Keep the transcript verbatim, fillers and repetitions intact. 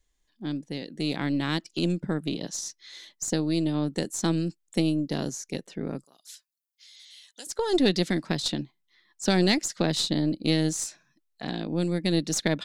Um, they, they are not impervious. So we know that something does get through a glove. Let's go on to a different question. So our next question is, uh, when we're going to describe